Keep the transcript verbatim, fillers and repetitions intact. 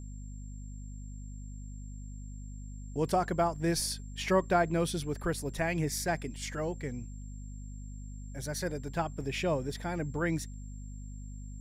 We'll talk about this stroke diagnosis with Chris Letang, his second stroke. And as I said at the top of the show, this kind of brings